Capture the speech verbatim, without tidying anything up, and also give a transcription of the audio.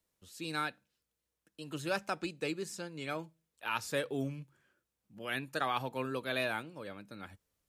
Cena, inclusive hasta Pete Davidson, you know, hace un buen trabajo con lo que le dan. Obviamente no es